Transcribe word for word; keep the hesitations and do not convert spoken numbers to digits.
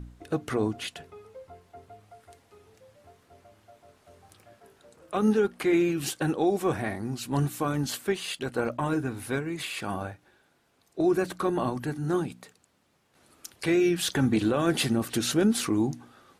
approached. Under caves and overhangs one finds fish that are either very shy or that come out at night. Caves can be large enough to swim through,